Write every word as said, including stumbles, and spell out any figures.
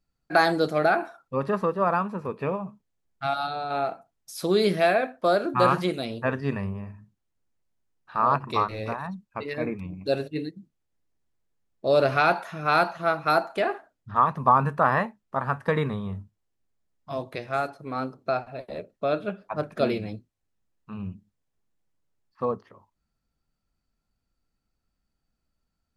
Time दो थोड़ा। सोचो सोचो, आराम से सोचो। आ, सुई है पर हाथ दर्जी नहीं। दर्जी नहीं है। हाथ ओके। मारता है, सुई है हथकड़ी नहीं है। दर्जी नहीं। और हाथ हाथ हा, हाथ क्या? हाथ बांधता है पर हथकड़ी नहीं है। ओके, हाथ मांगता है पर हथकड़ी हथकड़ी नहीं। नहीं। हम्म। सोचो।